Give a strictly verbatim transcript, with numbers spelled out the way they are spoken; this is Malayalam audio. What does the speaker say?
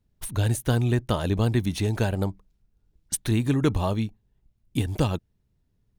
അഫ്ഗാനിസ്ഥാനിലെ താലിബാന്റെ വിജയം കാരണം സ്ത്രീകളുടെ ഭാവി എന്താ